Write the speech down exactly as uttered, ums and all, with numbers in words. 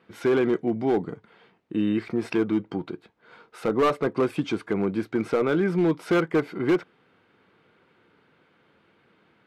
целями у Бога, и их не следует путать. Согласно классическому диспенсионализму, церковь Ветхого